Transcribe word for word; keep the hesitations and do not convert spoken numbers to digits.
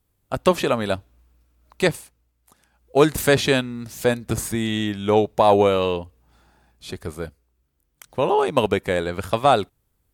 הטוב של המילה. כיף. old fashion, fantasy, low power, שכזה. כבר לא רואים הרבה כאלה, וחבל.